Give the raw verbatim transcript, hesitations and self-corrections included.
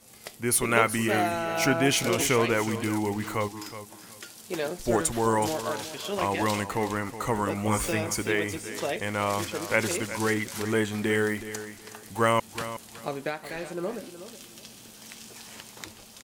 This will not be a traditional show that we do where we cover, you know, sports world. Uh, we're only covering covering one thing today, and uh, that is the great, the legendary ground. I'll be back, guys, in a moment.